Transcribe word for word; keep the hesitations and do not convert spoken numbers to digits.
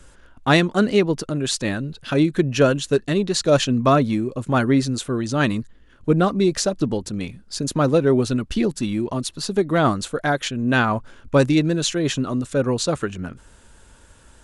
I am unable to understand how you could judge that any discussion by you of my reasons for resigning would not be acceptable to me, since my letter was an appeal to you on specific grounds for action now by the administration on the federal suffrage amendment.